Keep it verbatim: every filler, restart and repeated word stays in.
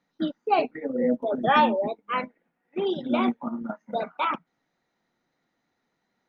he said to the driver, and we left the taxi.